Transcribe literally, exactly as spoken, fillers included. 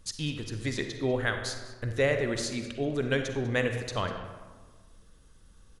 was eager to visit Gore House, and there they received all the notable men of the time.